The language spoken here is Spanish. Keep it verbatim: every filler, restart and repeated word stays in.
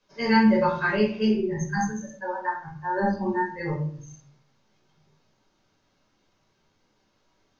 Eran de bahareque y las casas estaban apartadas unas de otras.